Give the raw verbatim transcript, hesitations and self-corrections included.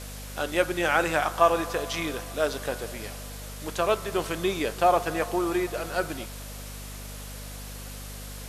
أن يبني عليها عقارا لتأجيره لا زكاة فيها. متردد في النية، تارة يقول يريد أن أبني